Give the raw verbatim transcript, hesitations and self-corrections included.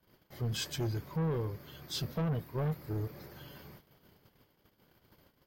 reference to the choral symphonic rock group